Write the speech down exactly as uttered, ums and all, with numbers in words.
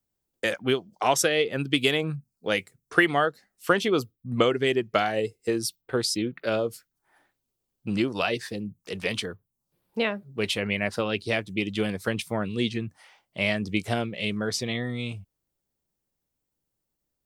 it, we'll, I'll say in the beginning, like pre-Mark, Frenchie was motivated by his pursuit of new life and adventure. Yeah. Which, I mean, I feel like you have to be to join the French Foreign Legion and to become a mercenary.